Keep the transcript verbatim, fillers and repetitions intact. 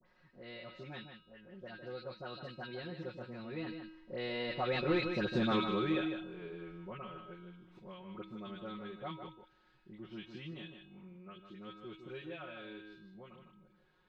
Eh, Osimhen, el delantero que cuesta ochenta millones y lo está haciendo muy bien. Eh, Fabián Ruiz, se lesionó el otro día. Eh, bueno, el, el hombre fundamental del medio campo. Incluso Insigne, no, si no es tu estrella, es bueno.